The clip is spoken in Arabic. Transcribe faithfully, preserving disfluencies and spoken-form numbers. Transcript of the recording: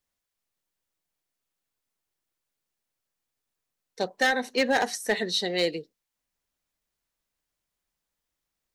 طب تعرف ايه بقى في الساحل الشمالي؟